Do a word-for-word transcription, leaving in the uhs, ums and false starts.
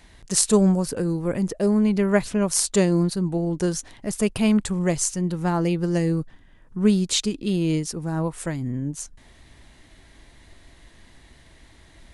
The storm was over, and only the rattle of stones and boulders as they came to rest in the valley below reached the ears of our friends.